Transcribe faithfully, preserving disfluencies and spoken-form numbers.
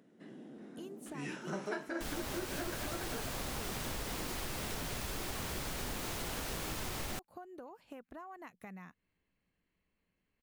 Inside. ᱠᱷᱚᱱ ᱫᱚ ᱦᱮᱯᱨᱟᱣ ᱟᱱᱟᱜ ᱠᱟᱱᱟ